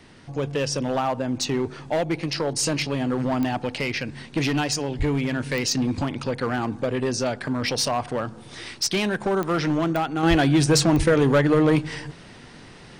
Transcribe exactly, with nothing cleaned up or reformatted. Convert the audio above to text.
with this and allow them to all be controlled centrally under one application. Gives you a nice little G U I interface and you can point and click around, but it is uh, commercial software. Scan Recorder version one point nine, I use this one fairly regularly.